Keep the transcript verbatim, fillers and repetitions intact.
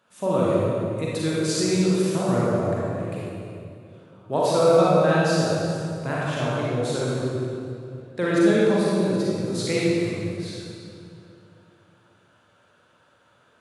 Follow him into a scene of thorough bargain-making. Whatsoever a man soweth, that shall he also reap. There is no possibility of escaping from this.